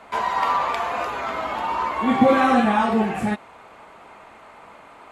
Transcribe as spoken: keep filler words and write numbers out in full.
We put out an album ten